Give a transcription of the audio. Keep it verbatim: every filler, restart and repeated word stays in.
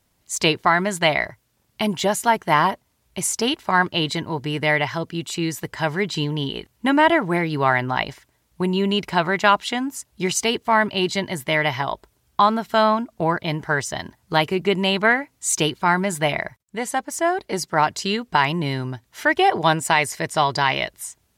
State Farm is there. And just like that, a State Farm agent will be there to help you choose the coverage you need, no matter where you are in life. When you need coverage options, your State Farm agent is there to help, on the phone or in person. Like a good neighbor, State Farm is there. This episode is brought to you by Noom. Forget one-size-fits-all diets.